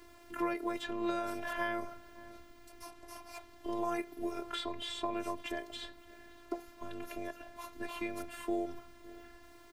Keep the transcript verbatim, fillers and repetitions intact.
Great way to learn how light works on solid objects by looking at the human form